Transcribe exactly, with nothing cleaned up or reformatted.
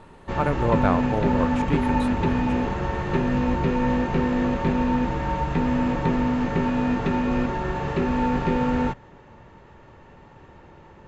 I don't know about old archdeacons who would enjoy it.